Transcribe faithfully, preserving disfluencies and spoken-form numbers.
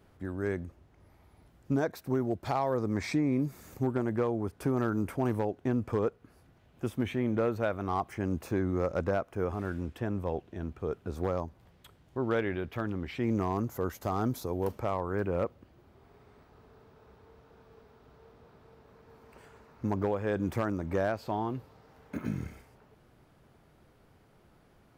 your rig. Next, we will power the machine. We're going to go with two hundred twenty volt input. This machine does have an option to uh, adapt to one hundred ten volt input as well. We're ready to turn the machine on first time, so we'll power it up. I'm going to go ahead and turn the gas on.